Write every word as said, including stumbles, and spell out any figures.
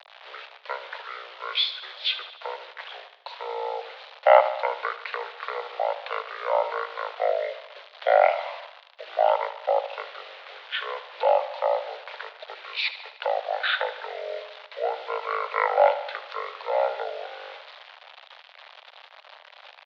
Bersici pentru că partea de cheltuieli materiale ne va ocupa o mare parte din buget. Dacă anul trecut discutam așa de o pondere relativ egală, un